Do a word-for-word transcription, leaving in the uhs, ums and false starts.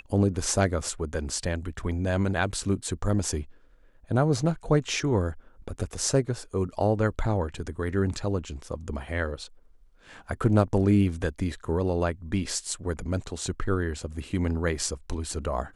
Only the Sagoths would then stand between them and absolute supremacy, and I was not quite sure but that the Sagoths owed all their power to the greater intelligence of the Mahars. I could not believe that these gorilla-like beasts were the mental superiors of the human race of Pellucidar.